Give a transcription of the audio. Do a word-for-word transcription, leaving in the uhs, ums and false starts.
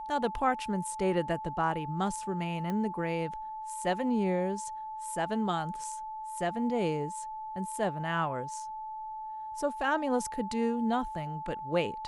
Now the parchment stated that the body must remain in the grave seven years, seven months, seven days, and seven hours. So Famulus could do nothing but wait.